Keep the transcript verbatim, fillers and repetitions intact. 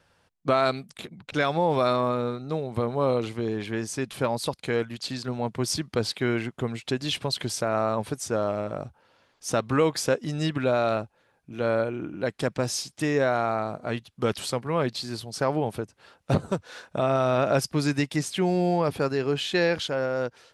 Bah, c- clairement, bah, euh, non, bah, moi, je vais, je vais essayer de faire en sorte qu'elle l'utilise le moins possible parce que, je- comme je t'ai dit, je pense que ça, en fait, ça, ça bloque, ça inhibe la, la, la capacité à, à ut- bah, tout simplement à utiliser son cerveau, en fait, à, à se poser des questions, à faire des recherches,